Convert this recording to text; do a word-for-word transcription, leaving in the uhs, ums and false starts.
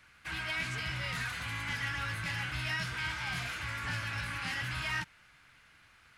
Be there too, and I know it's gonna be okay.